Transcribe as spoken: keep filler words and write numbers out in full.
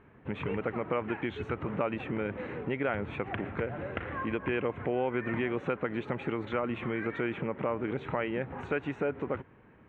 My tak naprawdę pierwszy set oddaliśmy nie grając w siatkówkę i dopiero w połowie drugiego seta gdzieś tam się rozgrzaliśmy i zaczęliśmy naprawdę grać fajnie. Trzeci set to tak